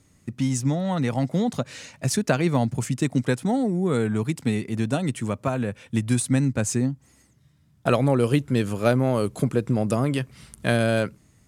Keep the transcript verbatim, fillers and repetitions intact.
dépaysement, les rencontres. Est-ce que tu arrives à en profiter complètement ou euh, le rythme est, est de dingue et tu ne vois pas le, les deux semaines passer ? Alors non, le rythme est vraiment euh, complètement dingue. Euh,